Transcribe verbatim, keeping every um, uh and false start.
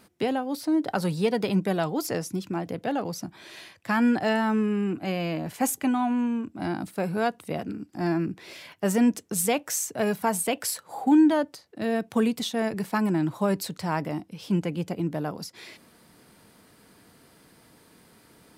Belarussen, also jeder, der in Belarus ist, nicht mal der Belarusse, kann ähm, äh, festgenommen, äh, verhört werden. Ähm, es sind sechs, äh, fast sechshundert äh, politische Gefangene heutzutage hinter Gitter in Belarus.